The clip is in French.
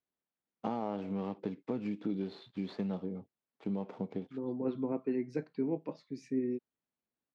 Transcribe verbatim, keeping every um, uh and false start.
Ah, je me rappelle pas du tout de ce du scénario. Tu m'apprends quelque chose. Non, moi je me rappelle exactement parce que c'est